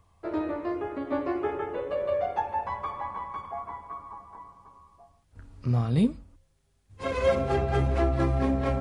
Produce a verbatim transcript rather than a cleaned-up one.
Molim?